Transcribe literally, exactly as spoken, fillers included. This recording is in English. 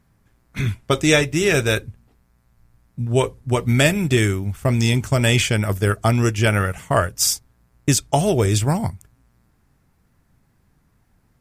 But the idea that what what men do from the inclination of their unregenerate hearts is always wrong.